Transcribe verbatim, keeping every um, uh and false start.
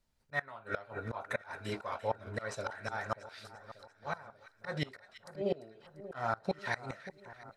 แน่นอนอยู่แล้วผมหลอดกระดาษดีกว่าเพราะมันย่อยสลายได้นอกจากว่าถ้าดีกับผู้ผู้ใช้เนี่ย